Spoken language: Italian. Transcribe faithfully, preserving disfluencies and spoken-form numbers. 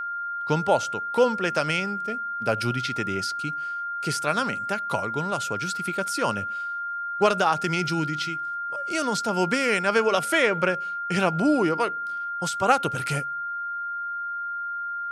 composto completamente da giudici tedeschi che stranamente accolgono la sua giustificazione. Guardate, miei giudici, ma io non stavo bene, avevo la febbre, era buio, poi ho sparato perché